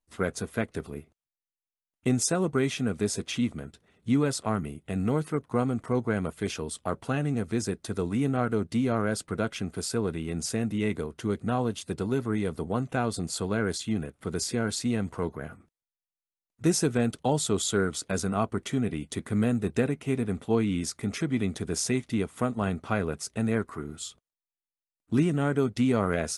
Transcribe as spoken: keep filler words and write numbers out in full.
threats effectively. In celebration of this achievement, U S Army and Northrop Grumman program officials are planning a visit to the Leonardo D R S production facility in San Diego to acknowledge the delivery of the one thousandth Solaris unit for the C R C M program. This event also serves as an opportunity to commend the dedicated employees contributing to the safety of frontline pilots and aircrews. Leonardo D R S